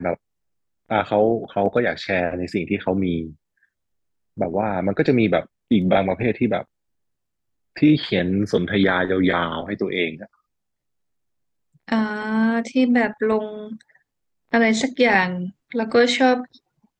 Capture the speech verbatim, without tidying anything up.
แบบอ่าเขาเขาก็อยากแชร์ในสิ่งที่เขามีแบบว่ามันก็จะมีแบบอีกบางประเภทที่แบบที่เขียนสนทยายาวๆให้ตัวเองอะอ่าที่แบบลงอะไรสักอย่างแล้วก็ชอบ